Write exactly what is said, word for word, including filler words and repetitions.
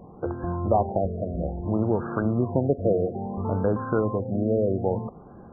baptized family. We will free you from the cold and make sure that you are able